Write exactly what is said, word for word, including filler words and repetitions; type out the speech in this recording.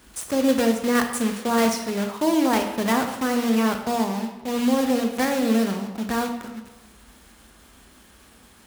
Study those gnats and flies for your whole life without finding out all, or more than very little, about them.